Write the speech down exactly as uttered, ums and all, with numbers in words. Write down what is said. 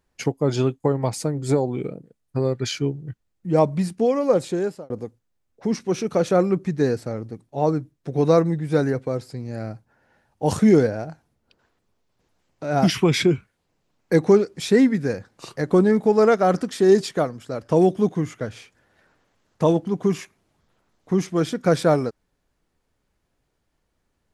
Çok acılık koymazsan güzel oluyor yani. O kadar da şey olmuyor. Ya biz bu aralar şeye sardık. Kuşbaşı kaşarlı pideye sardık. Abi bu kadar mı güzel yaparsın ya? Akıyor ya. Ya Kuşbaşı. eko şey bir de ekonomik olarak artık şeye çıkarmışlar. Tavuklu kuşkaş. Tavuklu kuş kuşbaşı kaşarlı.